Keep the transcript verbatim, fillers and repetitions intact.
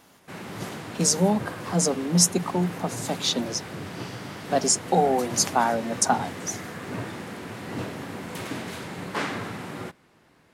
His work has a mystical perfectionism that is awe-inspiring at times.